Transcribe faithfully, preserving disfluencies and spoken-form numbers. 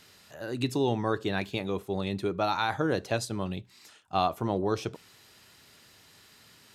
it gets a little murky and I can't go fully into it, but I heard a testimony uh, from a worship